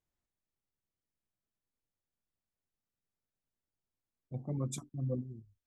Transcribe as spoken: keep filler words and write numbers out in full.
Es como echando libre.